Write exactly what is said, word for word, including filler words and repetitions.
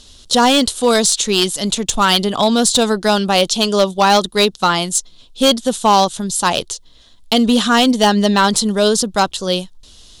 Giant forest trees, intertwined and almost overgrown by a tangle of wild grapevines, hid the fall from sight, and behind them the mountain rose abruptly,